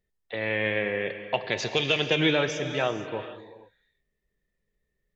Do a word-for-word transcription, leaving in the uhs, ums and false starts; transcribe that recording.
Eh, ok, se quello davanti a lui la veste bianco.